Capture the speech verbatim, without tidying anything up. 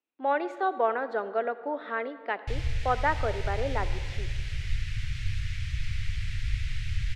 ମଣିଷ ବଣ ଜଙ୍ଗଲକୁ ହାଣି କାଟି ପଦା କରିବାରେ ଲାଗିଛି।